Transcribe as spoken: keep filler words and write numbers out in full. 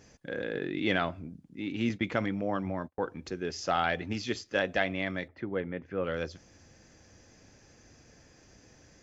uh, you know, he's becoming more and more important to this side, and he's just that dynamic two-way midfielder that's